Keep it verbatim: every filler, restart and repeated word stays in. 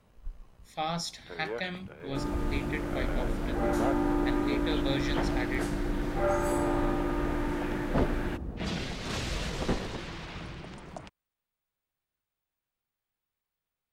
Fast Hackam was updated quite often, and later versions added